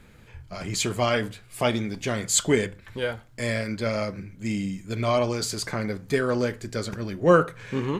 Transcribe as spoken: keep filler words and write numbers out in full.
Uh, he survived fighting the giant squid. Yeah. And um, the the Nautilus is kind of derelict. It doesn't really work. Mm-hmm.